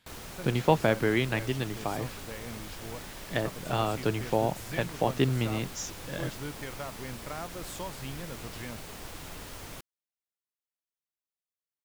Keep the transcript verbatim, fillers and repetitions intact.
twenty-fourth February nineteen ninety-five at uh, twenty-four at fourteen minutes. At